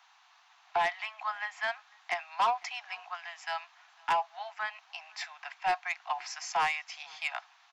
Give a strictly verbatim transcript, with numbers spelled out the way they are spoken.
Bilingualism and multilingualism are woven into the fabric of society here.